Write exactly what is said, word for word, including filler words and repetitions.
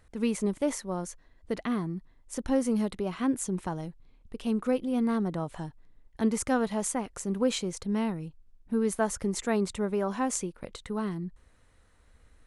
The reason of this was that Anne, supposing her to be a handsome fellow, became greatly enamoured of her, and discovered her sex and wishes to Mary, who was thus constrained to reveal her secret to Anne.